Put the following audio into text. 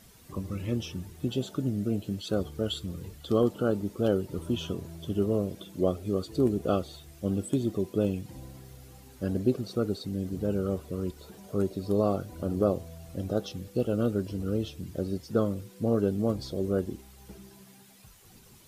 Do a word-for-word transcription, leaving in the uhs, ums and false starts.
comprehension, he just couldn't bring himself personally to outright declare it official to the world while he was still with us on the physical plane. And the Beatles' legacy may be better off for it, for it is alive and well, and touching yet another generation as it's done more than once already.